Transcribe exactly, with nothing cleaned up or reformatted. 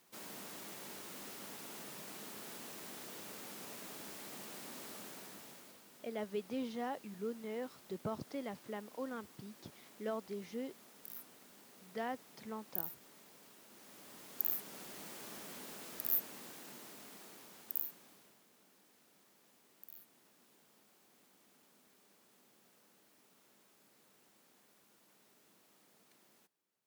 Elle avait déjà eu l'honneur de porter la flamme olympique lors des Jeux d'Atlanta.